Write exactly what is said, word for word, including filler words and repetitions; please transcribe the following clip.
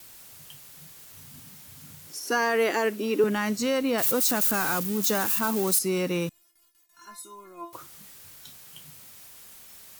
Sare ardiido Nigeria ɗo chaka Abuja ha hosere Aso Rock.